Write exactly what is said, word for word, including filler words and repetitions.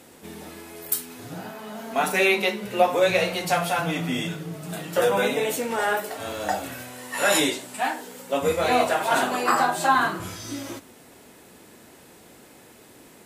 Mas teh logonya kayak kecap Sunwebe. Coba ini sih mas. Lagi? Hah? Logonya kayak kecap Sun. Kecap Sun.